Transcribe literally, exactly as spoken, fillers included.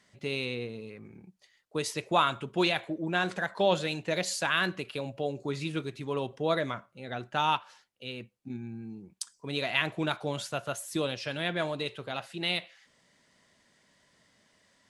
questo è quanto. Poi ecco, un'altra cosa interessante, che è un po' un quesito che ti volevo porre, ma in realtà è, mh, come dire, è anche una constatazione. Cioè noi abbiamo detto che alla fine